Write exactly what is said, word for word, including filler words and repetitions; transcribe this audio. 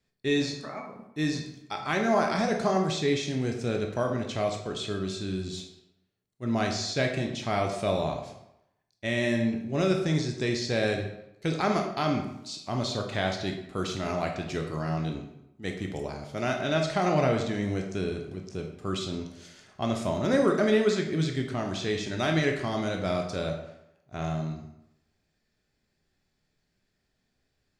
Is Problem. is I I know I I had a conversation with the Department of Child Support Services when my second child fell off. And one of the things that they said, because I'm a, I'm I'm a sarcastic person, I like to joke around and make people laugh, and I, and that's kind of what I was doing with the with the person on the phone. And they were, I mean, it was a, it was a good conversation. And I made a comment about uh, um,